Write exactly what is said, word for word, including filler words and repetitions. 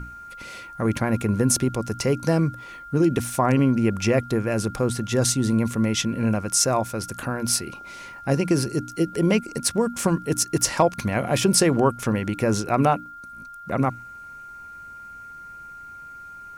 Are we trying to convince people to take them? Really defining the objective as opposed to just using information in and of itself as the currency. I think is it it, it make it's worked for it's it's helped me. I, I shouldn't say worked for me because I'm not I'm not